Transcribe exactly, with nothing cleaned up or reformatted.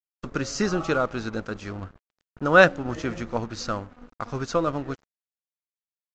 precisam tirar a presidenta Dilma. Não é por motivo de corrupção. A corrupção nós vamos